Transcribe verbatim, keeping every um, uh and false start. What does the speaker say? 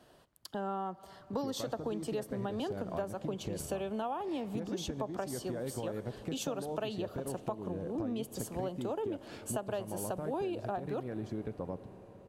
Был еще такой интересный момент, когда закончились соревнования, ведущий попросил всех еще раз проехаться по кругу вместе с волонтерами, собрать за собой обертки.